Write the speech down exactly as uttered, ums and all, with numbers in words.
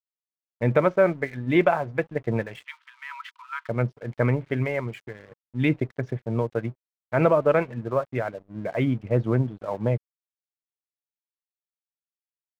أنت مثلًا ب ليه بقى هاثبت لك إن العشرين في المِيّة مش كلّها كمان التمانين في المِيّة مش ليه تكتشف النقطة دي؟ أنا باقدر أنقل دلوقتي على ال أي جهاز Windows أو Mac.